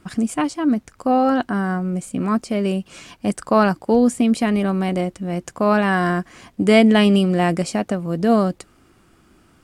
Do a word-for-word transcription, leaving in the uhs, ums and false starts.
מכניסה שם את כל המשימות שלי, את כל הקורסים שאני לומדת, ואת כל הדדליינים להגשת עבודות.